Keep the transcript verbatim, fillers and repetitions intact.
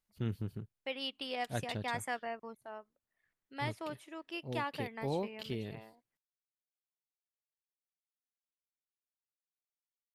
हम्म हम्म हम्म, फिर ईटीएफ्स या अच्छा क्या अच्छा। सब है वो सब। मैं ओके सोच रही हूँ कि क्या ओके करना चाहिए ओके। मुझे।